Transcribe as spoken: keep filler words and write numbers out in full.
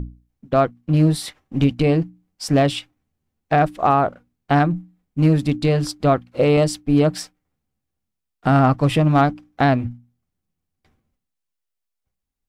dot news detail slash frm news details dot aspx uh, question mark n.